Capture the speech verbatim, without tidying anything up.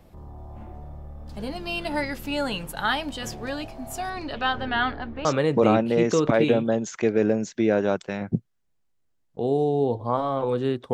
I didn't mean to hurt your feelings. I'm just really concerned about the amount of हाँ baby. मैंने पुराने देखी तो थी। स्पाइडरमैन के विलन्स भी आ जाते हैं। ओ हाँ मुझे